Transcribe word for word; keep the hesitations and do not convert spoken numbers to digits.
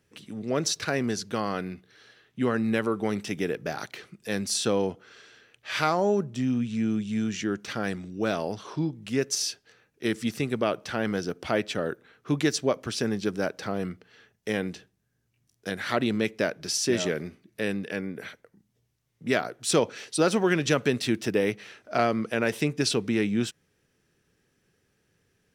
Once time is gone, you are never going to get it back. And so how do you use your time well? Who gets, if you think about time as a pie chart, who gets what percentage of that time, and and how do you make that decision? Yeah. And and yeah, so so that's what we're going to jump into today. Um, and I think this will be a useful